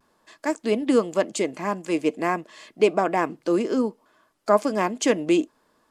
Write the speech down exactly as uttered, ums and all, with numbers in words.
các tuyến đường vận chuyển than về Việt Nam để bảo đảm tối ưu, có phương án chuẩn bị